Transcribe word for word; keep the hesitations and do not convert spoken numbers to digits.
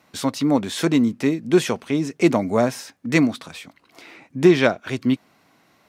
Sentiment de solennité, de surprise et d'angoisse, démonstration. Déjà rythmique,